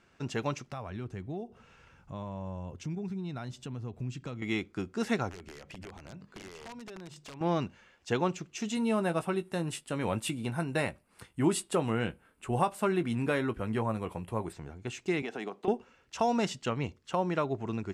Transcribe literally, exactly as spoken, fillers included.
재건축 다 완료되고 어, 준공 승인이 난 시점에서 공시 가격이 그 끝의 가격이에요. 비교하는. 그게 처음이 되는 시점은 재건축 추진위원회가 설립된 시점이 원칙이긴 한데 이 시점을 조합 설립 인가일로 변경하는 걸 검토하고 있습니다. 그러니까 쉽게 얘기해서 이것도 처음의 시점이 처음이라고 부르는 그